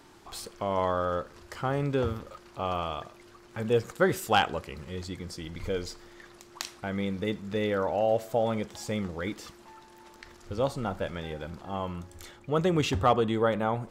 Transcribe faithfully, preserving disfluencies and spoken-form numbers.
are kind of uh, they're very flat looking, as you can see, because I mean they they are all falling at the same rate. There's also not that many of them. Um, one thing we should probably do right now